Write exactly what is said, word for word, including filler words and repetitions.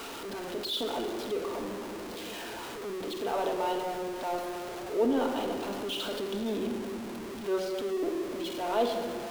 Und dann wird es schon alles zu dir kommen. Und ich bin aber der Meinung, dass ohne eine passende Strategie wirst du nichts erreichen.